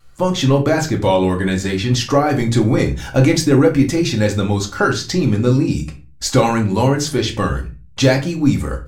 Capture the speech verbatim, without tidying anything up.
functional basketball organization striving to win against their reputation as the most cursed team in the league. Starring Lawrence Fishburne, Jackie Weaver,